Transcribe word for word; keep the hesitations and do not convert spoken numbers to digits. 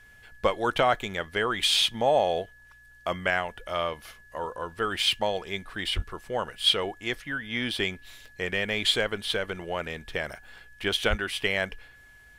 But we're talking a very small amount of, or, or very small increase in performance. So if you're using an N A seven seven one antenna, just understand